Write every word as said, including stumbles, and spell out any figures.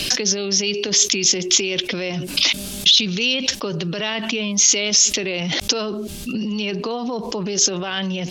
zavzetosti za cerkve, živeti kot bratje in sestre, to njegovo povezovanje,